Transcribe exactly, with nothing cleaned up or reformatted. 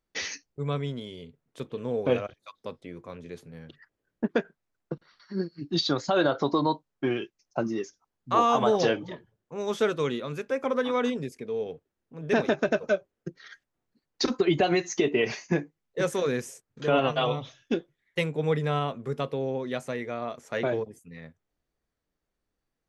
うまみにちょっと脳をやられちゃったっていう感じですね。一種のサウナ整ってる感じですか？もうああ、ハマっちゃうみたいな。もう、もうおっしゃる通り、あの絶対体に悪いんですけど、でもいいと。ちょっと痛めつけて、いや、そうです。でも、あ体を。の、てんこ盛りな豚と野菜が最高はい。ですね。